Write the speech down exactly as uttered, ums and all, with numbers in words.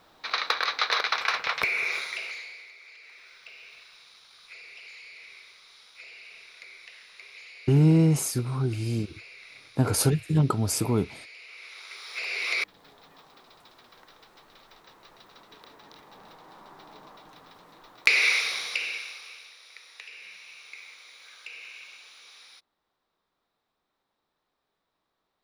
ええー、すごいいい。なんかそれってなんかもうすごい、